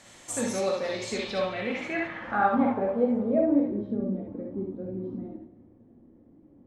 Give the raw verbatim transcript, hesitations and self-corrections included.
Желтая эликсир, темный эликсир. А в некоторых есть гемы, еще в некоторых есть различные